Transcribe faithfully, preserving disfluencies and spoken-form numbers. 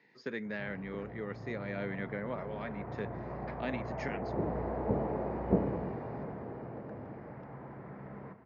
sitting there and you're you're a C I O and you're going, well, well, I need to, I need to transform.